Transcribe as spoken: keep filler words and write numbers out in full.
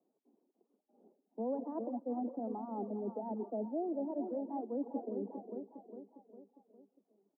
Well, what happened if they went to their mom and their dad and said, hey, they had a great night worshiping.